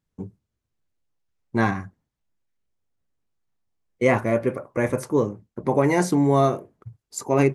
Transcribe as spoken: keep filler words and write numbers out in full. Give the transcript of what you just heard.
Nah, ya kayak pri- private school. Pokoknya semua sekolah